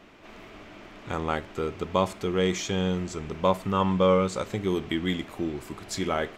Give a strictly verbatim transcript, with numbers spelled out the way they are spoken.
and like the, the buff durations and the buff numbers. I think it would be really cool if we could see like